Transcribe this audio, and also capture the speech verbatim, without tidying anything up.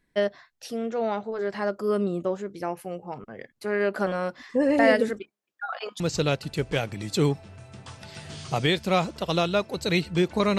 的听众啊，或者他的歌迷都是比较疯狂的人，就是可能大家就是比መሰላት ኢትዮጵያ ገሊጹ ኣብ ኤርትራ ጠቕላላ ቁፅሪ ብኮሮና